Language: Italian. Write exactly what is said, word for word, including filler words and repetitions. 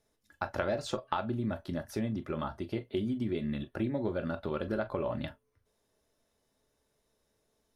Attraverso abili macchinazioni diplomatiche egli divenne il primo governatore della colonia.